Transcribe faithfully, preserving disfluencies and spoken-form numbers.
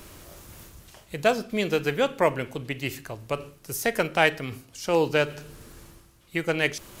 It doesn't mean that the word problem could be difficult, but the second item shows that you can actually